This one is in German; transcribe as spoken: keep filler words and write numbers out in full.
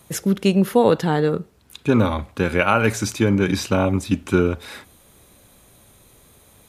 ist gut gegen Vorurteile. Genau, der real existierende Islam sieht äh,